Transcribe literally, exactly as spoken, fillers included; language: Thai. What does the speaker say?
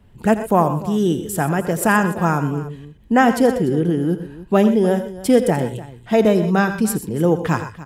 แพลตฟอร์มที่สามารถจะสร้างความน่าเชื่อถือหรือไว้เนื้อเชื่อใจให้ได้มากที่สุดในโลกค่ะ